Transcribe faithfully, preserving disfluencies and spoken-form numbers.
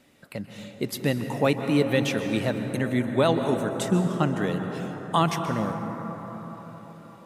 And it's been quite the adventure. We have interviewed well over two hundred entrepreneurs,